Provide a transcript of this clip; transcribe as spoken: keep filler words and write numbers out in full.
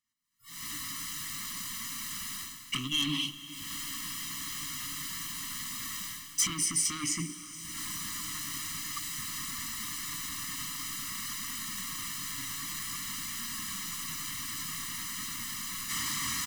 Bene. Sì, sì, sì, sì.